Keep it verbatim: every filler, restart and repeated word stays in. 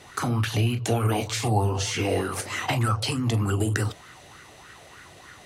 Complete the ritual, Shiv, and your kingdom will be built.